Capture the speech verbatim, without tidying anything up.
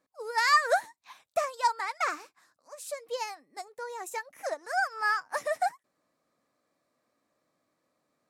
哇哦，弹药满满，顺便能多要箱可乐吗？